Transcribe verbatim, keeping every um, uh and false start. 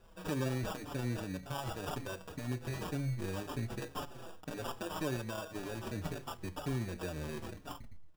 Today, it shows in the positive about communication, relationships, and especially about relationships between the generations.